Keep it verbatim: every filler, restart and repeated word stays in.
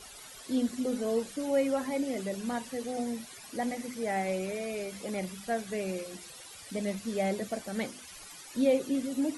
Incluso sube y baja el nivel del mar según las necesidades enérgicas de, de energía del departamento. Y, y eso es muy